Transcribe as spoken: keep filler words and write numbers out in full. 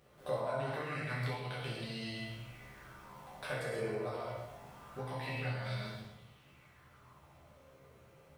ก่อนหน้านี้ก็เห็นทำตัวปกติดีใครจะไปรู้ล่ะว่าเขาคิดแบบนั้น